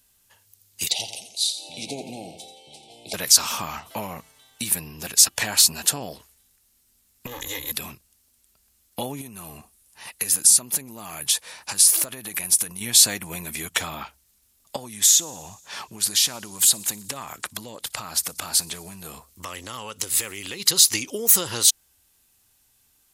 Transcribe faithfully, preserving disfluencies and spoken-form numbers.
It happens. You don't know that it's a her, or even that it's a person at all. No, yeah, you don't. All you know is that something large has thudded against the near side wing of your car. All you saw was the shadow of something dark blot past the passenger window. By now, at the very latest, the author has